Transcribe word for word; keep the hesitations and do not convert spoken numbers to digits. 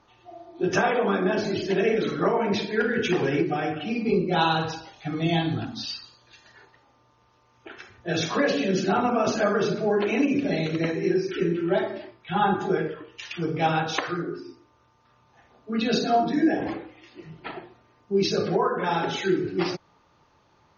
The title of my message today is Growing Spiritually by Keeping God's Commandments. As Christians, none of us ever support anything that is in direct conflict with God's truth. We just don't do that. We support God's truth. We